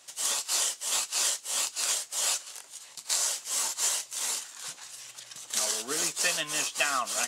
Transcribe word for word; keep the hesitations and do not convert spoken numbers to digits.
Now we're really thinning this down, right?